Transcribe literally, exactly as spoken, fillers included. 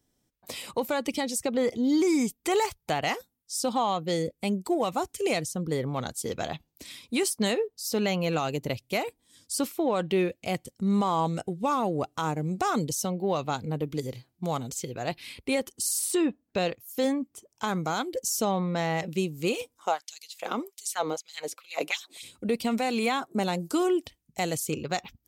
Och för att det kanske ska bli lite lättare så har vi en gåva till er som blir månadsgivare. Just nu, så länge laget räcker, så får du ett Mom Wow-armband som gåva när du blir månadsgivare. Det är ett superfint armband som Vivi har tagit fram tillsammans med hennes kollega. Och du kan välja mellan guld eller silver.